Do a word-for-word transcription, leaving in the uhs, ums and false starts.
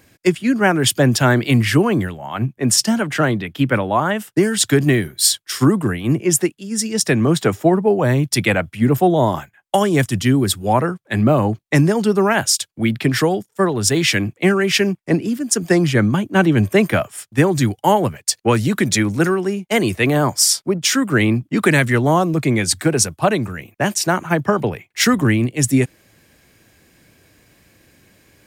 If you'd rather spend time enjoying your lawn instead of trying to keep it alive, there's good news. TruGreen is the easiest and most affordable way to get a beautiful lawn. All you have to do is water and mow, and they'll do the rest. Weed control, fertilization, aeration, and even some things you might not even think of. They'll do all of it, while you can do literally anything else. With TruGreen, you can have your lawn looking as good as a putting green. That's not hyperbole. TruGreen is the